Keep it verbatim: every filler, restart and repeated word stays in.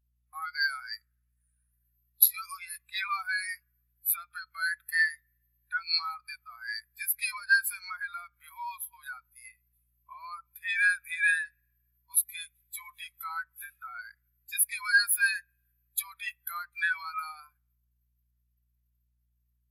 आ गया है। जो ये कीड़ा है सर पे बैठ के डंक मार देता है, जिसकी वजह से महिला बेहोश हो जाती है और धीरे धीरे उसकी चोटी काट देता है, जिसकी वजह से चोटी काटने वाला